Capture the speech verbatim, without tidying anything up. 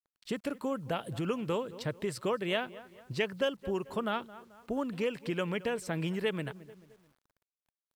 ᱪᱤᱛᱨᱚᱠᱩᱴ ᱫᱟᱜ ᱡᱩᱞᱩᱝ ᱫᱚ ᱪᱷᱚᱛᱛᱤᱥᱜᱚᱲ ᱨᱮᱭᱟᱜ ᱡᱚᱜᱽᱫᱚᱞᱯᱩᱨ ᱠᱷᱚᱱᱟᱜ ᱯᱩᱱ ᱜᱮᱞ ᱠᱤᱞᱳᱢᱤᱴᱟᱨ ᱥᱟᱸᱜᱤᱧ ᱨᱮ ᱢᱮᱱᱟᱜᱼᱟ ᱾